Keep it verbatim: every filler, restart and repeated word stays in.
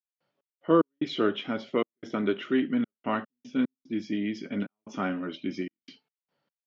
Her research has focused on the treatment of Parkinson's disease and Alzheimer's disease.